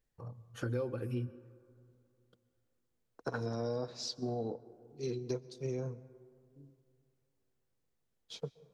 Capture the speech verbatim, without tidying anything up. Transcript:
مش هجاوب اكيد. آه اسمه إيه اللي فيها؟